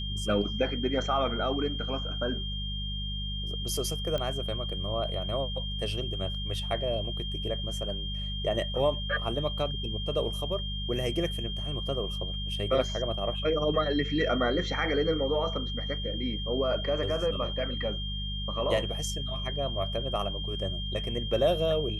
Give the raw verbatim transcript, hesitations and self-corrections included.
لو بالظبط. اداك الدنيا صعبه من الاول انت خلاص قفلت. بس بس يا استاذ كده انا عايز افهمك ان هو يعني هو تشغيل دماغ، مش حاجه ممكن تجي لك مثلا. يعني هو علمك قاعده المبتدا والخبر، واللي هيجي لك في الامتحان المبتدا والخبر، مش هيجي لك حاجه بس ما تعرفش. ايوه، هو ما الف ليه ما الفش حاجه، لان الموضوع اصلا مش محتاج تاليف، هو كذا كذا يبقى بالظبط. هتعمل كذا، يعني فخلاص. بحس ان هو حاجه معتمده على مجهودنا، لكن البلاغه